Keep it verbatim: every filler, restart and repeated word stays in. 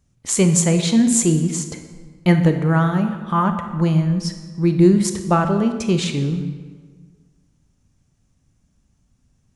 Sensation ceased, and the dry, hot winds reduced bodily tissue.